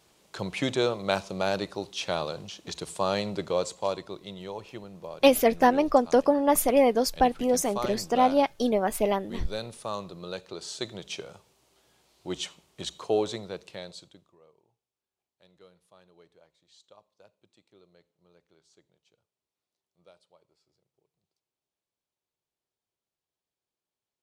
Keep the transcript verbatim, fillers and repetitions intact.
El certamen contó con una serie de dos partidos entre Australia y Nueva Zelanda.